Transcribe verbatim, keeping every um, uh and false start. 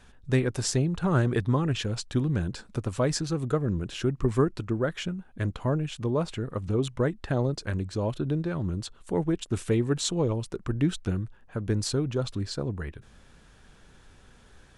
They at the same time admonish us to lament that the vices of government should pervert the direction and tarnish the luster of those bright talents and exalted endowments for which the favored soils that produced them have been so justly celebrated.